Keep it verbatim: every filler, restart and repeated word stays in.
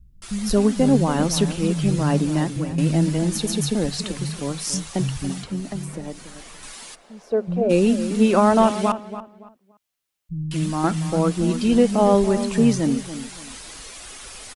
So within a while Sir Kay came riding that way, and then Sir Cerus took his horse and came to him and said, Sir Kay, ye are not well, mark, for he dealeth all with treason.